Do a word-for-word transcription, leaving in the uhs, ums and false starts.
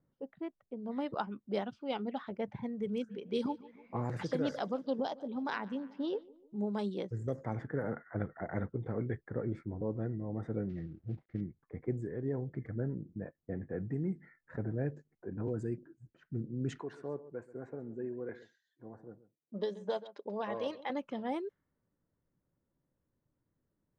فكرة ان هم يبقوا عم- بيعرفوا يعملوا حاجات هاند ميد بايديهم، اه على عشان فكره، يبقى برضو الوقت اللي هم قاعدين فيه مميز. بالظبط على فكره، انا انا أنا كنت هقول لك رايي في الموضوع ده، ان هو مثلا يعني ممكن ككيدز اريا ممكن كمان لا يعني تقدمي خدمات اللي هو زي مش مش كورسات بس، مثلا زي ورش، اللي هو مثلا بالظبط. وبعدين اه انا كمان